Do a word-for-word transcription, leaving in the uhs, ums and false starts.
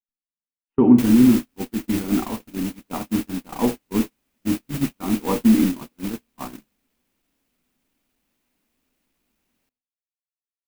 Zur Unternehmensgruppe gehören außerdem die Datencenter Augsburg mit sieben Standorten in Nordrhein-Westfalen.